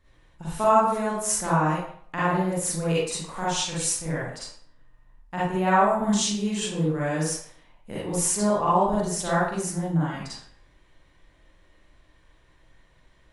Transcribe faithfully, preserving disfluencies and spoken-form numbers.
A fog-veiled sky added its weight to crush her spirit. At the hour when she usually rose, it was still all but as dark as midnight.